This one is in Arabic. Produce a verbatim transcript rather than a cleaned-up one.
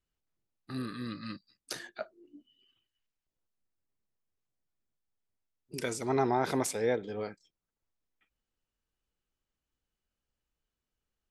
إمم، إمم، إمم. ده زمانها معاها خمس عيال دلوقتي.